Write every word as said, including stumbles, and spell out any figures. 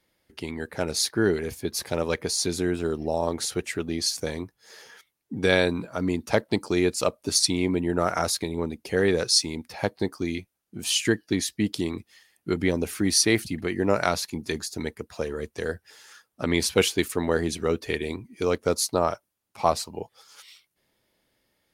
you're kind of screwed. If it's kind of like a scissors or long switch release thing, then I mean, technically it's up the seam and you're not asking anyone to carry that seam. Technically, strictly speaking, it would be on the free safety, but you're not asking Diggs to make a play right there. I mean, especially from where he's rotating, like that's not possible.